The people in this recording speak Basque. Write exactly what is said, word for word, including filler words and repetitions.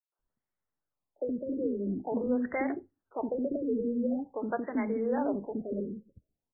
Horri esker, txapelketa bideoa kontatzen ari dira gaurko saioan.